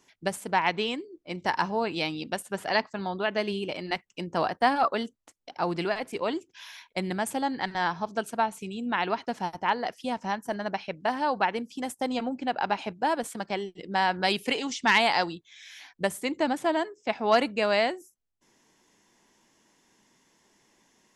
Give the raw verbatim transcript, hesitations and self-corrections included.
بس بعدين انت اهو يعني، بس بسألك في الموضوع ده ليه؟ لانك انت وقتها قلت او دلوقتي قلت ان مثلا انا هفضل سبع سنين مع الواحده فهتعلق فيها فهنسى ان انا بحبها، وبعدين في ناس تانية ممكن ابقى بحبها بس ما كل... ما, ما يفرقوش معايا قوي. بس انت مثلا في حوار الجواز.